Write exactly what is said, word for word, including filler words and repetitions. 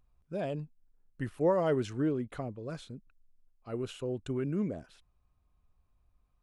Then, before I was really convalescent, I was sold to a new mast.